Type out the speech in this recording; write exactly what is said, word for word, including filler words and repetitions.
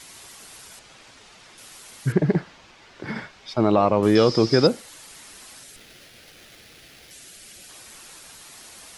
عشان العربيات وكده.